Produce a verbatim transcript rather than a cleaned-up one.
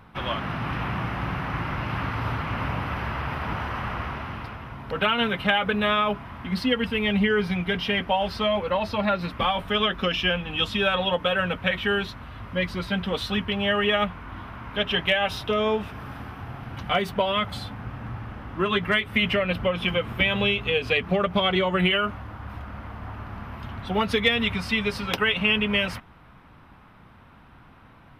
Good luck. We're down in the cabin now. You can see everything in here is in good shape also. It also has this bow filler cushion, and you'll see that a little better in the pictures. Makes this into a sleeping area. Got your gas stove, ice box. Really great feature on this boat if you have a family is a porta potty over here. So once again, you can see this is a great handyman.